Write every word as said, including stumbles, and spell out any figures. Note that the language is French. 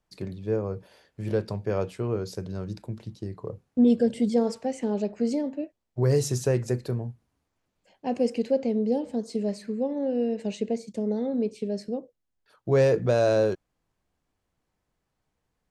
Parce que l'hiver, euh, vu la température, euh, ça devient vite compliqué, quoi. Mais quand tu dis un spa, c'est un jacuzzi un peu? Ouais, c'est ça exactement. Ah, parce que toi, t'aimes bien, enfin, tu vas souvent. euh, Enfin, je sais pas si t'en as un, mais tu vas souvent. Ouais, bah